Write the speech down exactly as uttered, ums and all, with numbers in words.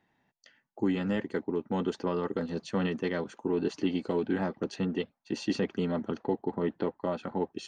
Kui energiakulud moodustavad organisatsiooni tegevuskuludest ligikaudu ühe protsendi, siis sisekliima pealt kokkuhoid toob kaasa hoopis